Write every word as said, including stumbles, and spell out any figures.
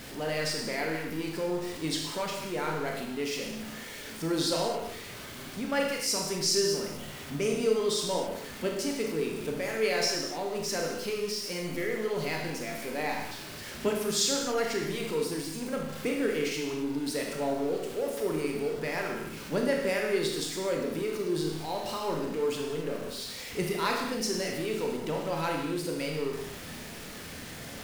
lead-acid battery vehicle is crushed beyond recognition. The result? You might get something sizzling, maybe a little smoke, but typically the battery acid all leaks out of the case and very little happens after that. But for certain electric vehicles, there's even a bigger issue when you lose that twelve volt or forty-eight volt battery. When that battery is destroyed, the vehicle loses all power to the doors and windows. If the occupants in that vehicle they don't know how to use the manual